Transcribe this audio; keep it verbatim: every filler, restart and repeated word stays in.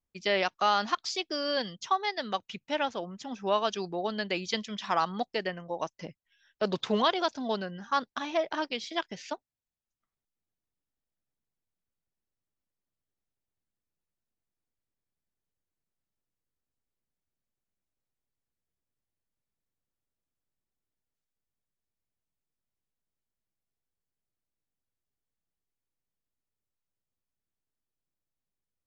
이제 약간 학식은 처음에는 막 뷔페라서 엄청 좋아가지고 먹었는데 이젠 좀 잘 안 먹게 되는 것 같아. 야, 너 동아리 같은 거는 한, 하, 해- 하기 시작했어?